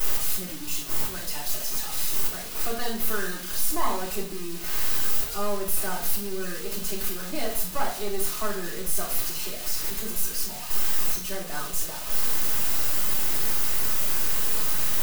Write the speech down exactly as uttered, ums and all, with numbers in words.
maybe you should attach that to top. Right. But then for small, it could be, oh, it's got fewer, it can take fewer hits, but it is harder itself to hit because it's so small. So try to balance it out.